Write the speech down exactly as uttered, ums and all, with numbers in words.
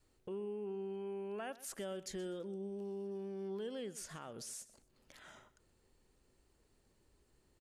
Let's go to Lily's house.